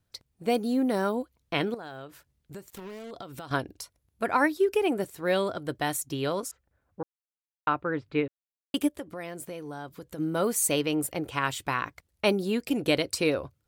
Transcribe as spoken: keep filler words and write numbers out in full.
then you know and love the thrill of the hunt. But are you getting the thrill of the best deals? Shoppers do. They get the brands they love with the most savings and cash back, and you can get it too.